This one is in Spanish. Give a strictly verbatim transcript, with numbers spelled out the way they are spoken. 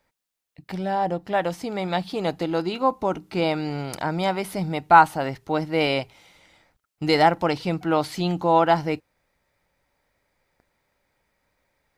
Claro, claro, sí, me imagino. Te lo digo porque mm, a mí a veces me pasa después de, de dar, por ejemplo, cinco horas de